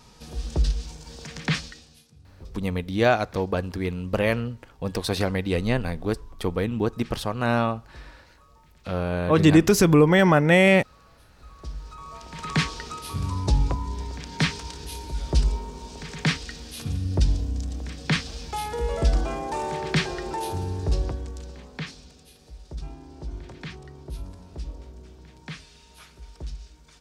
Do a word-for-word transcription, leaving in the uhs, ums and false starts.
punya media atau bantuin brand untuk sosial medianya, nah gue cobain buat di personal. Uh, oh dengan... jadi tuh sebelumnya Mane